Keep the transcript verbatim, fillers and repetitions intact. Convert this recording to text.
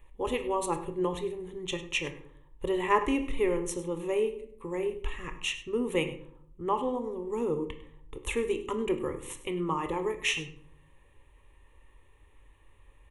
What it was I could not even conjecture, but it had the appearance of a vague grey patch moving, not along the road, but through the undergrowth in my direction.